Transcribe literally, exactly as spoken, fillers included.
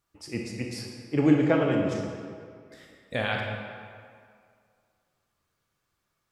It's, it's, it's, it will become an industry. Yeah.